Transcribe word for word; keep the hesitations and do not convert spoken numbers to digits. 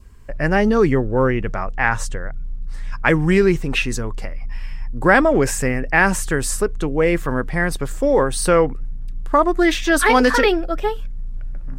And I know you're worried about Aster. I really think she's okay. Grandma was saying Aster slipped away from her parents before, so probably she just I'm wanted coming, to... I'm coming, okay?